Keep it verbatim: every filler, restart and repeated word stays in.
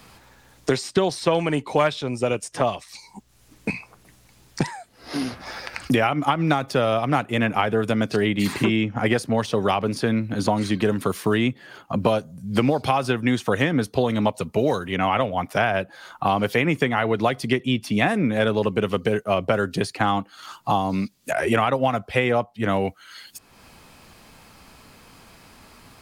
there's still so many questions that it's tough. Yeah, I'm I'm not uh, I'm not in it either of them at their A D P. I guess more so Robinson, as long as you get him for free. Uh, but the more positive news for him is pulling him up the board. You know, I don't want that. Um, if anything, I would like to get E T N at a little bit of a bit uh, better discount. Um, you know, I don't want to pay up. You know.